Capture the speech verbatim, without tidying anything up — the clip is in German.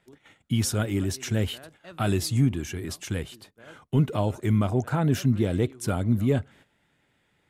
Israel ist schlecht, alles Jüdische ist schlecht. Und auch im marokkanischen Dialekt sagen wir: